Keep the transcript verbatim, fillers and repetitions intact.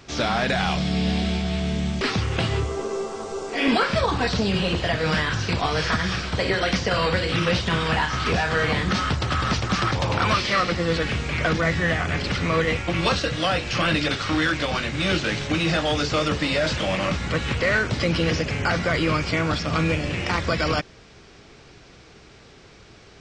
Side out. What's the one question you hate that everyone asks you all the time? That you're like so over that you wish no one would ask you ever again? I'm on camera because there's a, a record out and I have to promote it. What's it like trying to get a career going in music when you have all this other B S going on? What they're thinking is like, I've got you on camera, so I'm going to act like I like